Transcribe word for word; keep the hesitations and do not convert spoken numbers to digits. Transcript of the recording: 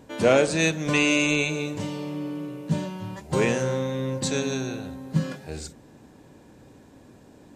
Does it mean winter has